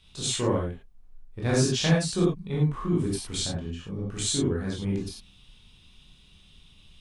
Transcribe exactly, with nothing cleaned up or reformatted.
destroyed, it has a chance to improve its percentage when the pursuer has made its